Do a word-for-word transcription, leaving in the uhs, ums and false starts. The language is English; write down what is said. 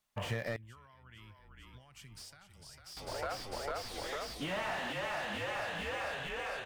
and you're already launching satellites. Satellites. Satellites. Yeah, yeah, yeah, yeah, yeah.